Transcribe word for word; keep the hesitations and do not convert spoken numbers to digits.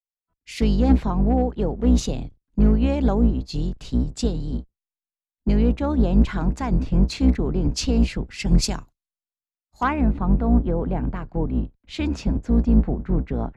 水淹房屋有危险，纽约楼宇局提建议。纽约州延长暂停驱逐令签署生效。华人房东有两大顾虑：申请租金补助者